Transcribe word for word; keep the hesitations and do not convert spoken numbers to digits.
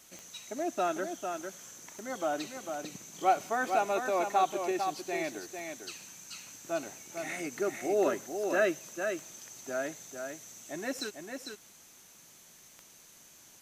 Come here, Thunder. Come here, Thunder. Come here, buddy. Come here, buddy. Right, first right, I'm going to throw a competition, throw a competition standard. standard. Thunder. Thunder. Hey, good boy. Hey, good boy. Stay, stay, stay, stay. And this is, and this is.